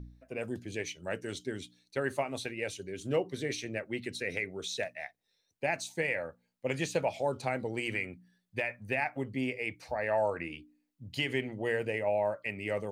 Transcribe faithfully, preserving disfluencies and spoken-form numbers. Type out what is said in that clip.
at every position, right? There's, there's Terry Fontenot said it yesterday. There's no position that we could say, hey, we're set at. That's fair, but I just have a hard time believing that that would be a priority given where they are and the other